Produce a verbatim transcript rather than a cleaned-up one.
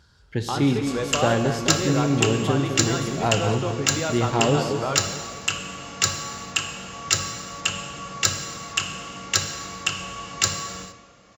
Precedes stylistically merchant Phoenix album, The House